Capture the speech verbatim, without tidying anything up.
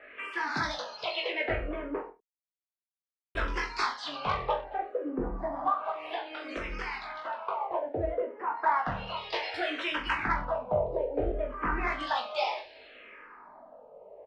Plain drinking, hot, like me, then tell me how you like that.